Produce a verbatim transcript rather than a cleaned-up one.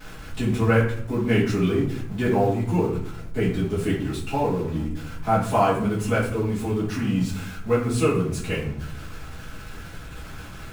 Tintoret good-naturedly did all he could, painted the figures tolerably, had five minutes left only for the trees when the servants came.